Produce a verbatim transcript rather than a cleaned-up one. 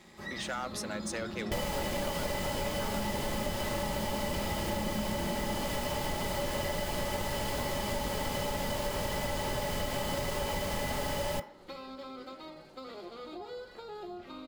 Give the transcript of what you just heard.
shops, and I'd say, okay, well, you know,